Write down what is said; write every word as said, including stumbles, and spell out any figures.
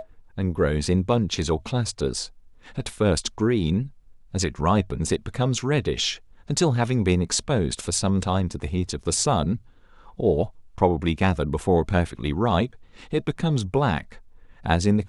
and grows in bunches or clusters. At first green, as it ripens it becomes reddish, until having been exposed for some time to the heat of the sun, or probably gathered before perfectly ripe, it becomes black, as in the